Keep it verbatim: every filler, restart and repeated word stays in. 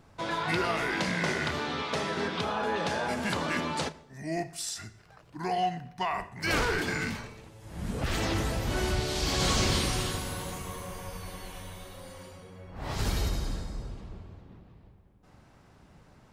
Whoops! Wrong button!